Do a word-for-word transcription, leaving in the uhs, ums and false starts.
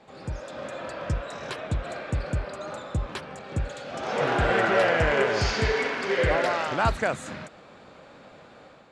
Knauskas.